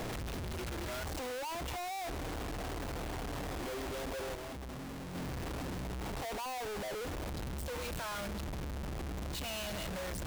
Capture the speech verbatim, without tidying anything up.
Everybody. So we found chain and there's